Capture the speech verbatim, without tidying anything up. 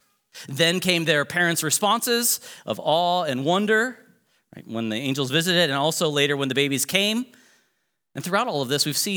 Then came their parents' responses of awe and wonder, right, when the angels visited, and also later when the babies came. And throughout all of this, we've seen